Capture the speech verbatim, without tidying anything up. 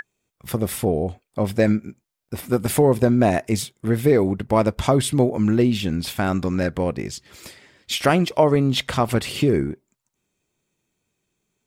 for the four of them, that the four of them met, is revealed by the post-mortem lesions found on their bodies. Strange orange-covered hue